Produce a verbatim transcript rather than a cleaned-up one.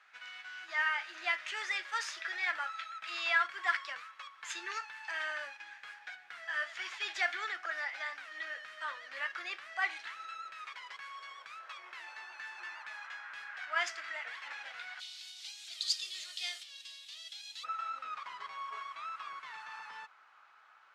Il y a que Zelphos qui connaît la map, et un peu d'Arkham. Sinon, euh, euh, Fefe Diablo ne, connaît, la, ne, enfin, ne la connaît pas du tout. Ouais, s'il te plaît. Mais tout ce qui nous joue quand même.